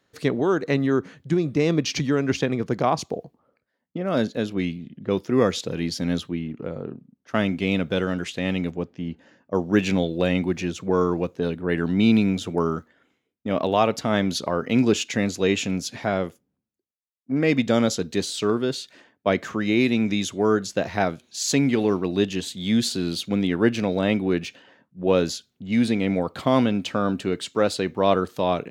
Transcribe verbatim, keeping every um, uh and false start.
word, and you're doing damage to your understanding of the gospel. You know, as, as we go through our studies and as we uh, try and gain a better understanding of what the original languages were, what the greater meanings were, you know, a lot of times our English translations have maybe done us a disservice by creating these words that have singular religious uses when the original language was using a more common term to express a broader thought